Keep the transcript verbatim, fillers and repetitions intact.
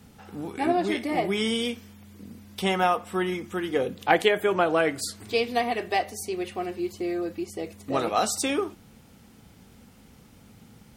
None of us we, are dead. We came out pretty pretty good. I can't feel my legs. James and I had a bet to see which one of you two would be sick today. One of us two?